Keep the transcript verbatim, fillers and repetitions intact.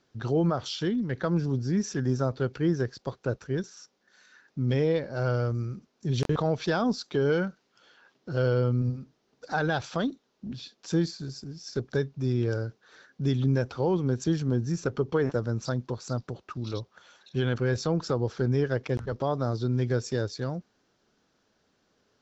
gros marché, mais comme je vous dis, c'est des entreprises exportatrices. Mais euh, j'ai confiance que euh, à la fin, tu sais, c'est, c'est peut-être des, euh, des lunettes roses, mais tu sais, je me dis, ça peut pas être à vingt-cinq pour cent pour tout, là. J'ai l'impression que ça va finir à quelque part dans une négociation.